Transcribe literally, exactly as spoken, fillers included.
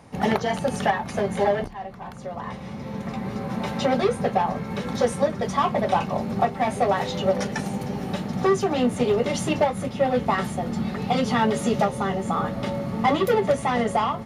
and adjust the strap so it's low and tight across your lap. To release the belt, just lift the top of the buckle or press the latch to release. Please remain seated with your seatbelt securely fastened anytime the seatbelt sign is on. And even if the sign is off,